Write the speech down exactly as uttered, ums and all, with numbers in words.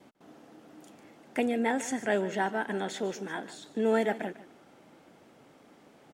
Canyamel s'agreujava en els seus mals, no era per